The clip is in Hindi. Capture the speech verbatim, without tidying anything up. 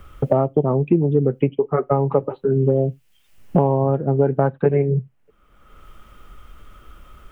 बता तो रहा हूँ कि मुझे बट्टी चोखा गाँव का पसंद है। और अगर बात करें